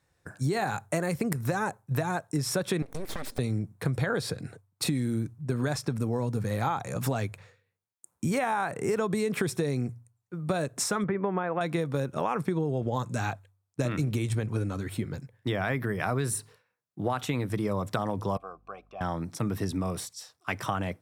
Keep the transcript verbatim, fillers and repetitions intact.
Yeah, and I think that that is such an interesting comparison to the rest of the world of A I, of like, yeah, it'll be interesting, but some people might like it, but a lot of people will want that that mm. engagement with another human. Yeah, I agree. I was watching a video of Donald Glover break down some of his most iconic